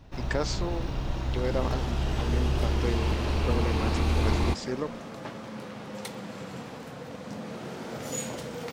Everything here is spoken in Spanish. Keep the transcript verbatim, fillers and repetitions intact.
En mi caso, yo era también bastante problemático, por así decirlo.